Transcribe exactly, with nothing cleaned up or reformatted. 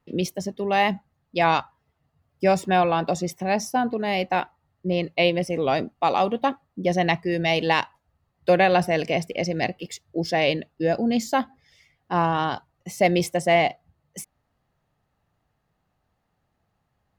mistä se tulee. Ja jos me ollaan tosi stressaantuneita, niin ei me silloin palauduta. Ja se näkyy meillä todella selkeästi esimerkiksi usein yöunissa. Se, mistä se